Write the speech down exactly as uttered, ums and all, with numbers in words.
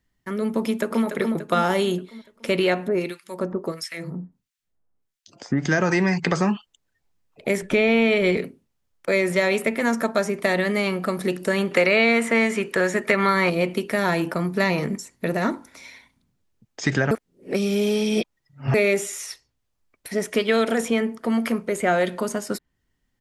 Ando un poquito como preocupada y quería pedir un poco tu consejo. Sí, claro, dime, ¿qué pasó? Es que, pues ya viste que nos capacitaron en conflicto de intereses y todo ese tema de ética y compliance, ¿verdad? Sí, claro. Eh, pues, pues es que yo recién como que empecé a ver cosas